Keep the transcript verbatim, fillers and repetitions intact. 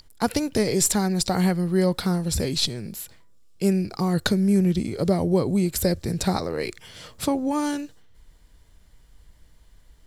I think that it's time to start having real conversations in our community about what we accept and tolerate. For one,